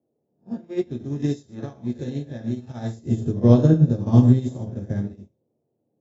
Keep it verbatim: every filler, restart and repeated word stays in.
One way to do this without weakening family ties is to broaden the boundaries of the family.